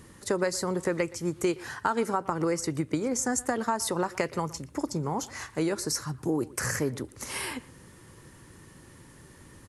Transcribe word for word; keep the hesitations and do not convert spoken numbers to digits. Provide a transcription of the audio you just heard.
La perturbation de faible activité arrivera par l'ouest du pays. Elle s'installera sur l'arc atlantique pour dimanche. Ailleurs, ce sera beau et très doux.